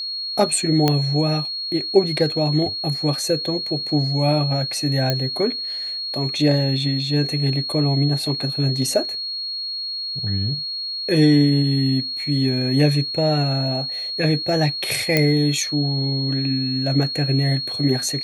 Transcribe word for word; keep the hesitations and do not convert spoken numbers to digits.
Absolument avoir et obligatoirement avoir sept ans pour pouvoir accéder à l'école. Donc j'ai j'ai- j'ai intégré l'école en mille neuf cent quatre-vingt-dix-sept. Oui. Et puis euh, il n'y avait pas, il y avait pas la crèche ou la maternelle, première section.